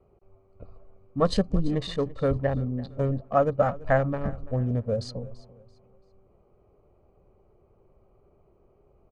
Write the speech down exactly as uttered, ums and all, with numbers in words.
Much of the initial programming was owned either by Paramount or Universal.